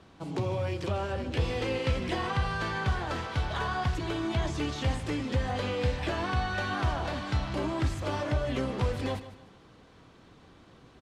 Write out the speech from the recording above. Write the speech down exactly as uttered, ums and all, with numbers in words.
Бой два берега, от меня сейчас ты далека. Пусть порой любовь, но